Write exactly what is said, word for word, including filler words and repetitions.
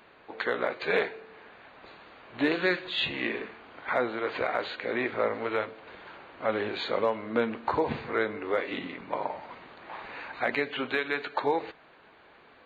وکالته. دلت چیه؟ حضرت عسکری فرمودن علیه السلام من کفر و ایمان. اگه تو دلت کفر